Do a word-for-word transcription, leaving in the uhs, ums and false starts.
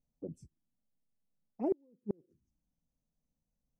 I work with